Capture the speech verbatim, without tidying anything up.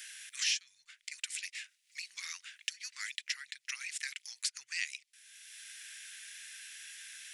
You sew beautifully. Meanwhile, do you mind trying to drive that ox away?